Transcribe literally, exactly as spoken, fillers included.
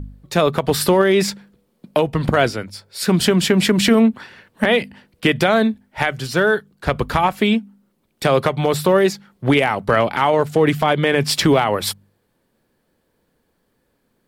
tell a couple stories, open presents. Shum, shum, shum, shum, shum, right? Get done, have dessert, cup of coffee, tell a couple more stories. We out, bro. Hour, forty-five minutes, two hours.